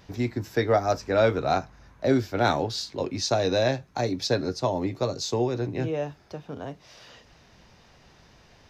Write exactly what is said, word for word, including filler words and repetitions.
If you can figure out how to get over that, everything else, like you say there, eighty percent of the time, you've got that sorted, haven't you? Yeah, definitely.